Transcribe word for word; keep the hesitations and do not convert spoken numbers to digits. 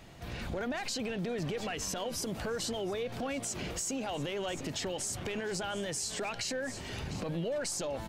What I'm actually going to do is get myself some personal waypoints, see how they like to troll spinners on this structure, but more so,